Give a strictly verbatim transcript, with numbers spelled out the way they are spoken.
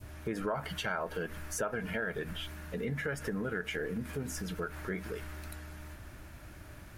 His rocky childhood, Southern heritage, and interest in literature influenced his work greatly.